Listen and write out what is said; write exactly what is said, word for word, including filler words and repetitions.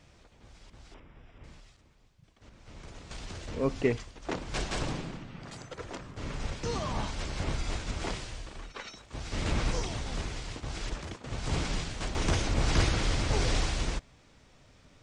okay